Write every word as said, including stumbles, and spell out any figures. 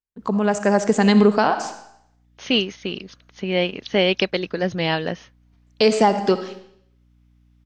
como las casas que están embrujadas. Sí, sí, sí, de- sé de qué películas me hablas. Exacto.